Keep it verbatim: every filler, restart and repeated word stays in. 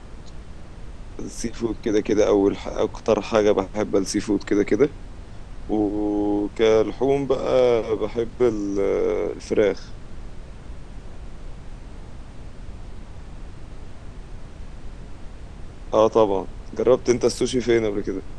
السي فود كده كده اول ح... اكتر حاجة بحب السي فود كده كده. وكلحوم بقى بحب ال- الفراخ. اه طبعا. جربت انت السوشي فين قبل كده؟